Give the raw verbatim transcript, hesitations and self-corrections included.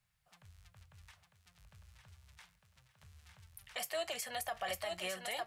Estoy utilizando esta paleta Gilded